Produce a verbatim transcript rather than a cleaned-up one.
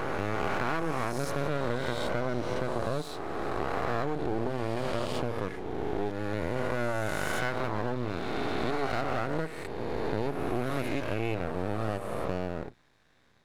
عامل مثلا لو تشتغل بشكل خاص حاول تقولهم ان انت شاطر وان انت حاجة هم يجوا يتعرضوا عنك ويبقوا هما في ايد علينا وهما